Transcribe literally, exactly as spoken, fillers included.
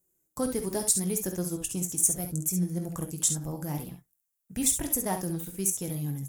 който е водач на листата за общински съветници на Демократична България. Бивш председател на Софийския районен